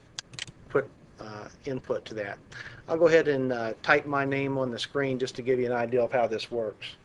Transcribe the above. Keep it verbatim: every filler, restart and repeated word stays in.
put uh, input to that. I'll go ahead and uh, type my name on the screen just to give you an idea of how this works.